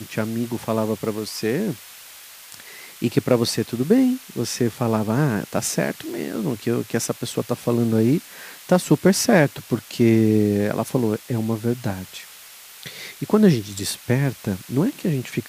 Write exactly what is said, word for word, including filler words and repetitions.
de amigo falava para você e que para você tudo bem. Você falava, ah, tá certo mesmo, que, que essa pessoa tá falando aí tá super certo, porque ela falou, é uma verdade. E quando a gente desperta, não é que a gente fica